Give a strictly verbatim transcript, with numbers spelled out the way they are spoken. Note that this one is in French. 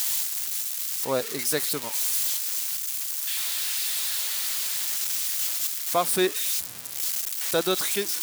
Ouais, exactement. Parfait. T'as d'autres